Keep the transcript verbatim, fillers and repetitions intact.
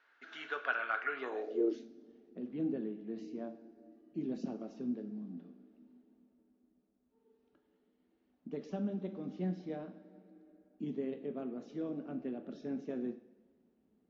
Metido para la gloria de Dios, el bien de la Iglesia y la salvación del mundo. De examen de conciencia y de evaluación ante la presencia de